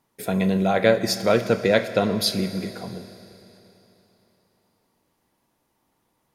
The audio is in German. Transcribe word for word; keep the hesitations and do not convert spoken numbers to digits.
Gefangenenlager ist Walter Berg dann ums Leben gekommen.